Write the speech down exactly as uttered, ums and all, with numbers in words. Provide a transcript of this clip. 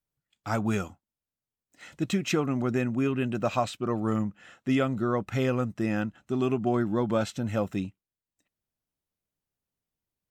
I will. The two children were then wheeled into the hospital room, the young girl pale and thin, the little boy robust and healthy.